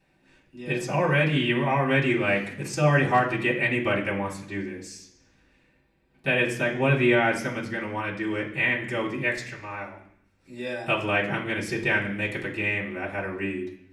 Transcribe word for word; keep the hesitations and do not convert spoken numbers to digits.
Yeah. It's already, you're already like, it's already hard to get anybody that wants to do this. That it's like, what are the odds someone's going to want to do it and go the extra mile? Yeah. Of like, I'm going to sit down and make up a game about how to read.